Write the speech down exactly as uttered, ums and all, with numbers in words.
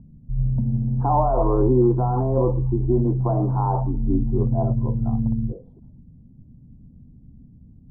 However, he was unable to continue playing hockey due to a medical complication.